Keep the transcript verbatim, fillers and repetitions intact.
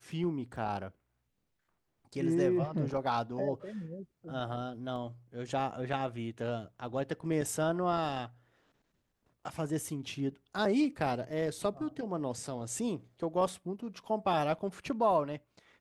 filme, cara. Que eles Isso. levantam o jogador. É, tem muito. Aham, não. Eu já, eu já vi. Tá? Agora tá começando a, a fazer sentido. Aí, cara, é só pra eu ter uma noção assim, que eu gosto muito de comparar com futebol, né?